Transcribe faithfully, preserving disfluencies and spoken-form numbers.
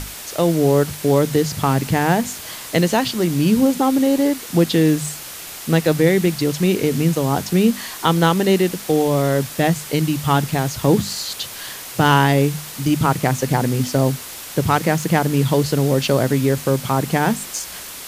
award for this podcast, and it's actually me who is nominated, which is like a very big deal to me. It means a lot to me. I'm nominated for Best Indie Podcast Host by the Podcast Academy. So the Podcast Academy hosts an award show every year for podcasts.